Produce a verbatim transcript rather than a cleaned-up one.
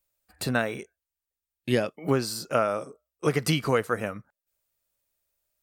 tonight. Yeah, was uh like a decoy for him.